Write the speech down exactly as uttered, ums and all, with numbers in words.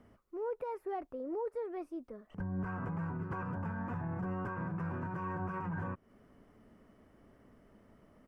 Mucha suerte y muchos besitos.